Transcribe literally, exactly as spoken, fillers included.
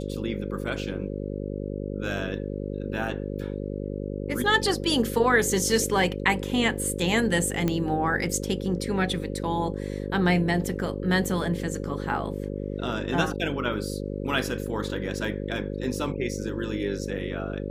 to leave the profession, that that it's not just being forced, it's just like, I can't stand this anymore. It's taking too much of a toll on my mental mental and physical health. Uh, and that's uh, kind of what I was when I said forced, I guess. I, I in some cases it really is a uh,